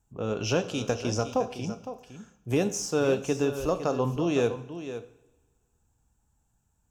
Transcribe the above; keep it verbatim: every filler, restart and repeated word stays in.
rzeki i takiej zatoki, więc kiedy flota ląduje